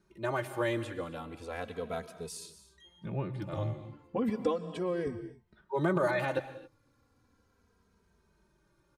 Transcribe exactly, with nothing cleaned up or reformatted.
Now my frames are going down because I had to go back to this. Yeah, what have you done? Um, what have you done, Joey? Remember, I had to